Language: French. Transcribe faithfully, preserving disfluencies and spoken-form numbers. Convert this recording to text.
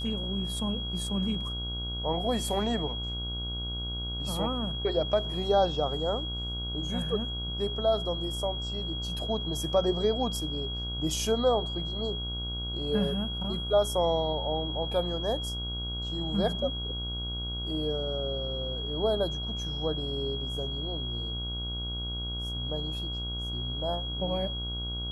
dire où ils sont, ils sont libres. En gros, ils sont libres. Ils sont ah. Il n'y a pas de grillage, il n'y a rien. Et juste, uh -huh. on se déplace dans des sentiers, des petites routes, mais c'est pas des vraies routes, c'est des, des chemins, entre guillemets. Et euh, uh -huh. une place en, en, en camionnette qui est ouverte. Uh -huh. et, euh, et ouais, là, du coup, tu vois les, les animaux, mais c'est magnifique. C'est magnifique. Ouais.